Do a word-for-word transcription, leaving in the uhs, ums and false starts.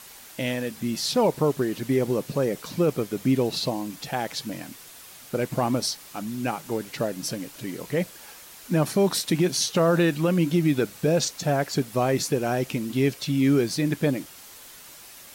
and it'd be so appropriate to be able to play a clip of the Beatles song Taxman. But I promise I'm not going to try and sing it to you, okay? Now, folks, to get started, let me give you the best tax advice that I can give to you as independent